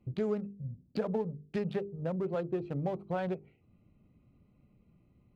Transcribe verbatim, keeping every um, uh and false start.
doing double-digit numbers like this and multiplying it,